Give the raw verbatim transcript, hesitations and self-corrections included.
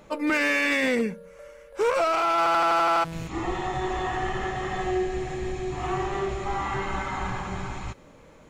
me! Ah!